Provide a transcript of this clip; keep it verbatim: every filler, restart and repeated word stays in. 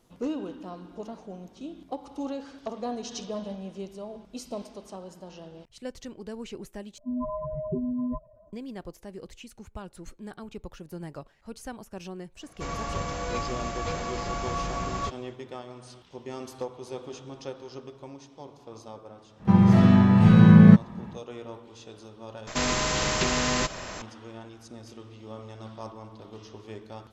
Były tam porachunki, o których organy ścigania nie wiedzą i stąd to całe zdarzenie. Śledczym udało się ustalić na podstawie odcisków palców na aucie pokrzywdzonego, choć sam oskarżony wszystkiego zaprzeczał. Dążyłem do czegoś, żeby osiągnąć, a nie biegając po Białymstoku z jakąś maczetą, żeby komuś portfel zabrać. Od półtorej roku siedzę w areszcie. Nic, bo ja nic nie zrobiłem, nie napadłem tego człowieka.